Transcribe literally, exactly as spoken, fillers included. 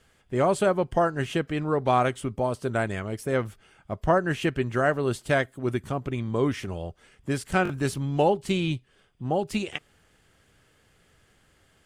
They also have a partnership in robotics with Boston Dynamics. They have a partnership in driverless tech with the company Motional. This kind of this multi multi